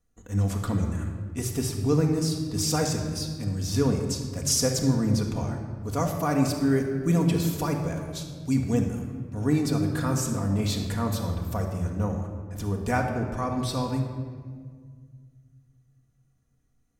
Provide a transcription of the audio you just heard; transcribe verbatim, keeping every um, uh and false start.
and overcoming them. It's this willingness, decisiveness, and resilience that sets Marines apart. With our fighting spirit, we don't just fight battles, we win them. Marines are the constant our nation counts on to fight the unknown, and through adaptable problem solving,